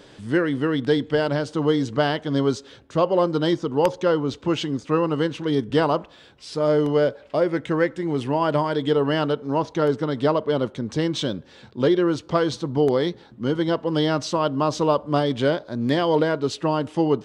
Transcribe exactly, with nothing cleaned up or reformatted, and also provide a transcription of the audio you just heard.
Very, very deep out, has to ease back, and there was trouble underneath that Rothko was pushing through, and eventually it galloped. So uh, overcorrecting was Ride High to get around it, and Rothko is going to gallop out of contention. Leader is Poster Boy, moving up on the outside, Muscle Up Major, and now allowed to stride forward